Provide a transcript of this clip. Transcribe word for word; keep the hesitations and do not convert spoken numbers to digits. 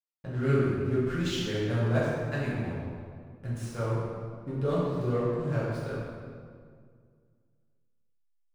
And really, you appreciate them less than anyone, and so you don't deserve to have them.